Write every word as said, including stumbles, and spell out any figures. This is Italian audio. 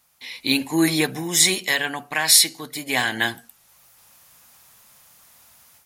in cui gli abusi erano prassi quotidiana.